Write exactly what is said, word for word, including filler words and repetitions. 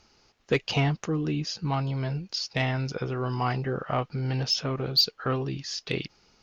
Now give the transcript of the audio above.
The Camp Release Monument stands as a reminder of Minnesota's early state.